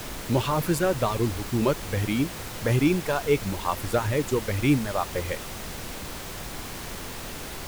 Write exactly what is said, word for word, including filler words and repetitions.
محافظہ دارالحکومت بحرین بحرین کا ایک محافظہ ہے جو بحرین میں واقع ہے۔